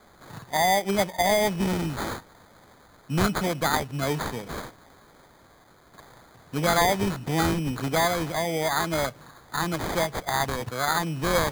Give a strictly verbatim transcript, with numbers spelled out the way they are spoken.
all, we have all these mental diagnoses. We got all these blames. We got all these, oh, well, I'm a, I'm a sex addict, or I'm this,